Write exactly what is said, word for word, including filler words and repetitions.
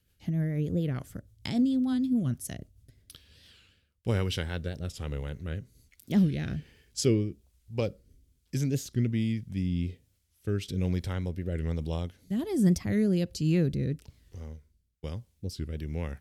itinerary laid out for anyone who wants it. Boy, I wish I had that last time I went, right? Oh, yeah. So, but isn't this going to be the first and only time I'll be writing on the blog? That is entirely up to you, dude. Oh, well, we'll see if I do more.